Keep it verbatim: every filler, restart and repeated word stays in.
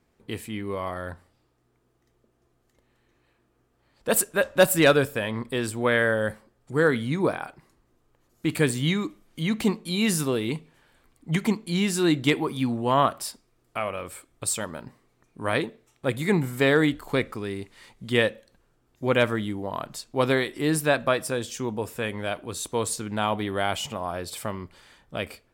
if you are, that's, that, that's the other thing is where, where are you at? Because you, you can easily, you can easily get what you want out of a sermon, right? Like you can very quickly get whatever you want, whether it is that bite-sized chewable thing that was supposed to now be rationalized from like